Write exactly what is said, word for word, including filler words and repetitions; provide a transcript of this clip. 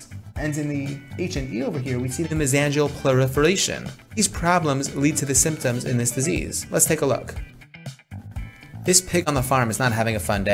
And in the H and E over here, we see the mesangial proliferation. These problems lead to the symptoms in this disease. Let's take a look. This pig on the farm is not having a fun day.